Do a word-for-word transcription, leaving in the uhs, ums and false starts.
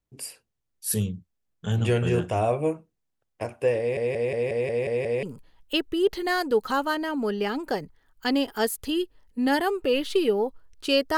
sim. Ah, de não, onde pois eu é. estava até. એ પીઠના દુખાવાના મૂલ્યાંકન અને અસ્થિ નરમ પેશીઓ ચેતા